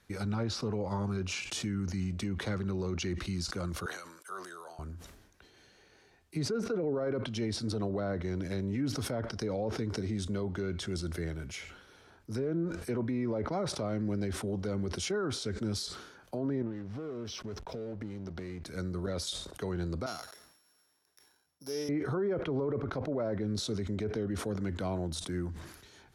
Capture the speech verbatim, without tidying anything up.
A nice little homage to the Duke having to load J P's gun for him earlier on. He says that he'll ride up to Jason's in a wagon and use the fact that they all think that he's no good to his advantage. Then it'll be like last time when they fooled them with the sheriff's sickness, only in reverse, with Cole being the bait and the rest going in the back. They hurry up to load up a couple wagons so they can get there before the McDonald's do.